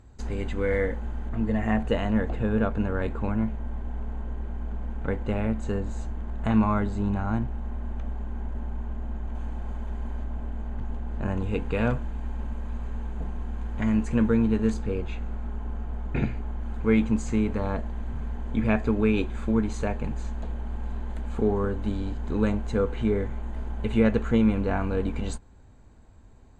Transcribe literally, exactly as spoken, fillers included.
Page where I'm gonna have to enter a code up in the right corner. Right there it says M R Z nine. And then you hit go. And it's gonna bring you to this page where you can see that you have to wait forty seconds for the link to appear. If you had the premium download, you could just